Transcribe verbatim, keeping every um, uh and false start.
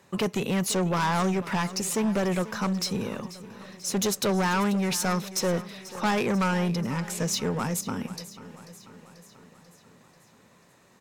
get the answer while you're practicing, but it'll come to you. So just allowing yourself to quiet your mind and access your wise mind.